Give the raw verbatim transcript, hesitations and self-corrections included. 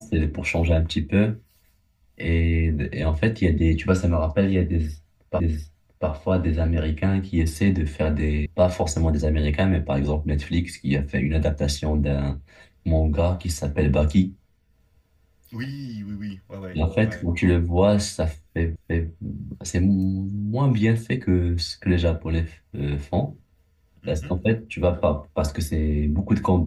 C'est pour changer un petit peu. Et, et en fait, il y a des, tu vois, ça me rappelle, il y a des, des- parfois des Américains qui essaient de faire des, pas forcément des Américains, mais par exemple Netflix qui a fait une adaptation d'un manga qui s'appelle Baki. Oui, oui, oui, ouais, ouais, Et en fait, ouais. quand tu le vois, ça fait, fait- c'est moins bien fait que ce que les Japonais euh, font. Parce Mhm. qu'en fait, tu vas pas, parce que c'est beaucoup de, con-